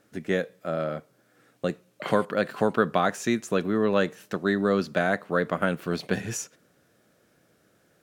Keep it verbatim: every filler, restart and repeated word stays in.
to get uh, like corporate like corporate box seats. Like we were like three rows back, right behind first base.